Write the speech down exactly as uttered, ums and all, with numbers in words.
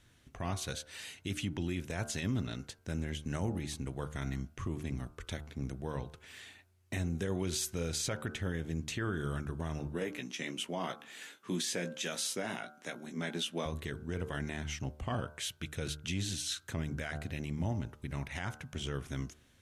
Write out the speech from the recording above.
process. If you believe that's imminent, then there's no reason to work on improving or protecting the world. And there was the Secretary of Interior under Ronald Reagan, James Watt, who said just that, that we might as well get rid of our national parks because Jesus is coming back at any moment. We don't have to preserve them